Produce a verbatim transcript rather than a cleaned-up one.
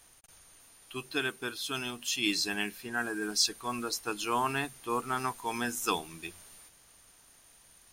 Tutte le persone uccise nel finale della seconda stagione tornano come zombie.